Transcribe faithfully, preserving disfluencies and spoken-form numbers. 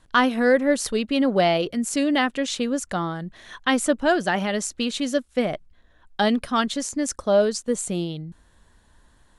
I heard her sweeping away, and soon after she was gone, I suppose I had a species of fit. Unconsciousness closed the scene.